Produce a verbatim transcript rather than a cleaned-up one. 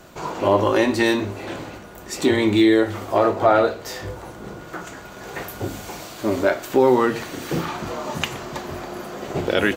Volvo engine, steering gear, autopilot. Going back forward. Battery